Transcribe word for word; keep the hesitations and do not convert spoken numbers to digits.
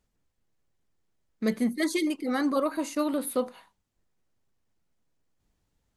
ما تنساش اني كمان بروح الشغل الصبح.